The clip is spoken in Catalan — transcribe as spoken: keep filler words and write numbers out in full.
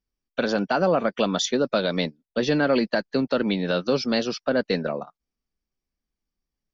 Presentada la reclamació de pagament, la Generalitat té un termini de dos mesos per atendre-la.